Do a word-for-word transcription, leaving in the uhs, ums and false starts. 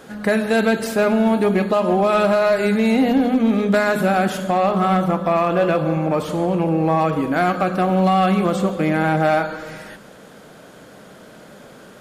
كذبت ثمود بطغواها إذ انبعث أشقاها فقال لهم رسول الله ناقة الله وسقياها